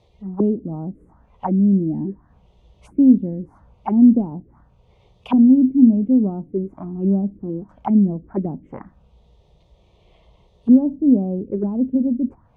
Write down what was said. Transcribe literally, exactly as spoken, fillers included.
weight loss, anemia, seizures, and death can lead to major losses in U S meat and milk production. U S D A eradicated the